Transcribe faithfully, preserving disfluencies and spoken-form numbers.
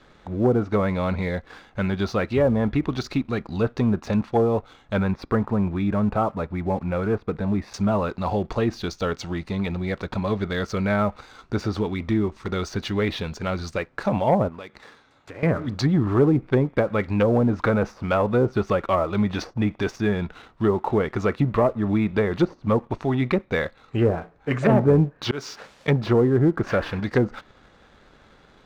what is going on here? And they're just like, yeah, man, people just keep like lifting the tinfoil and then sprinkling weed on top like we won't notice, but then we smell it and the whole place just starts reeking and then we have to come over there. So now this is what we do for those situations. And I was just like, come on, like, damn, do you really think that like no one is gonna smell this? Just like, all right, let me just sneak this in real quick, because like you brought your weed there, just smoke before you get there. Yeah, exactly. And then just enjoy your hookah session, because